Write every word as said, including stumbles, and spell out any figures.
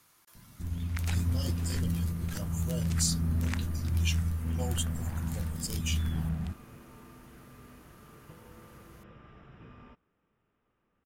They might even have become friends, but the English made most of the conversation.